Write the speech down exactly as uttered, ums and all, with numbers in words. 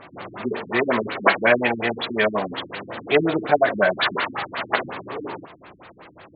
get damaged by banging against the other ones. Into the pack basket.